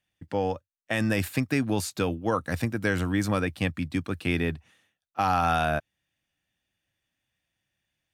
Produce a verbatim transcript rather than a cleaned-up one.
people and they think they will still work. I think that there's a reason why they can't be duplicated. Uh,